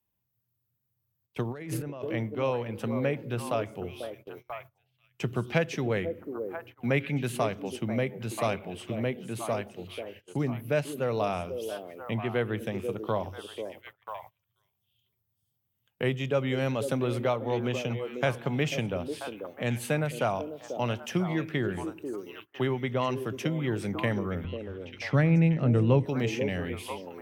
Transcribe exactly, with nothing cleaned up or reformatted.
to raise them up and go and to make disciples, to perpetuate making disciples who make disciples, who make disciples, who invest their lives and give everything for the cross. A G W M, Assemblies of God World Mission, has commissioned us and sent us out on a two-year period. We will be gone for two years in Cameroon, training under local missionaries